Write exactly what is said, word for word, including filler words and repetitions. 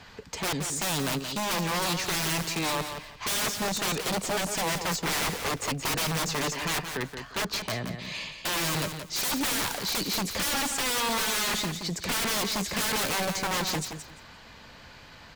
tense scene. Like, he is really trying to have some sort of intimacy with his wife, or to get in this, or just have her touch him. And she's not, she, she's kind of saying no, she's, she's kind of, she's kind of into it, she's